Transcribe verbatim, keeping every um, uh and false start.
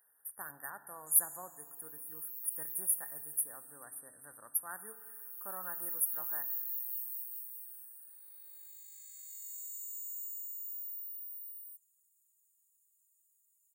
Sztanga to zawody, których już czterdziesta edycja odbyła się we Wrocławiu. Koronawirus trochę